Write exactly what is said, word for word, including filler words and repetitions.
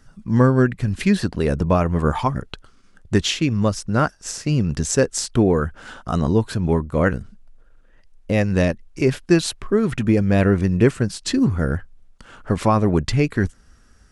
murmured confusedly at the bottom of her heart that she must not seem to set store on the Luxembourg garden, and that if this proved to be a matter of indifference to her, her father would take her